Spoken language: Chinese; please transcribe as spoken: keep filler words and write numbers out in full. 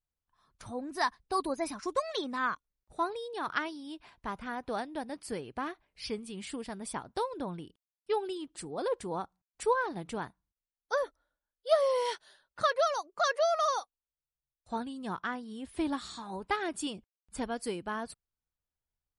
虫子都躲在小树洞里呢。黄鹂鸟阿姨把它短短的嘴巴伸进树上的小洞洞里，用力啄了啄，转了转。哎呀呀呀！卡住了，卡住了！黄鹂鸟阿姨费了好大劲，才把嘴巴